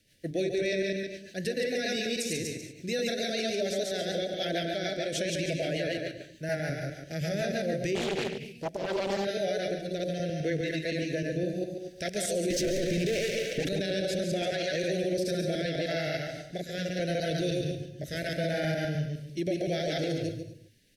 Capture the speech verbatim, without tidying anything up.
boyfriend, andyan na yung mga limits eh. Hindi na talaga may iwasan na magpapaalam ka, pero siya hindi kapayag na ahana or babe. Papakawalan na ako, harapin punta ka naman ng birthday ng kaibigan ko. Tapos always siya, hindi. Huwag na nalamas ng bahay, ayaw ko nalamas ng bahay, baka makahanap ka na na doon. Makahanap ka na ibang babae doon.